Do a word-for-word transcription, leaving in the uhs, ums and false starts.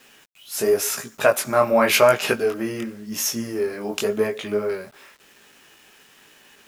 c'est pratiquement moins cher que de vivre ici euh, au Québec, là.